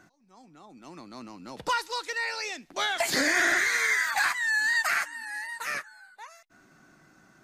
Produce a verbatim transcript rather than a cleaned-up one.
Oh, no, no, no, no, no, no. Buzz, look, an alien! Where?